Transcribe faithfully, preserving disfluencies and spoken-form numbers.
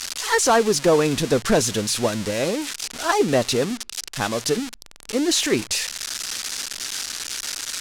As I was going to the president's one day, I met him, Hamilton, in the street.